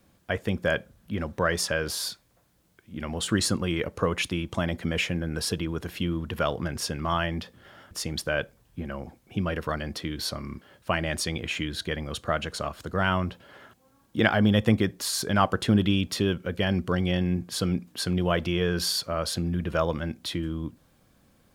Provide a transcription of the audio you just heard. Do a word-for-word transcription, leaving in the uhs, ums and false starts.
I think that, you know, Bryce has, you know, most recently approached the Planning Commission and the city with a few developments in mind. It seems that, you know, he might have run into some financing issues getting those projects off the ground. You know, I mean, I think it's an opportunity to, again, bring in some some new ideas, uh, some new development to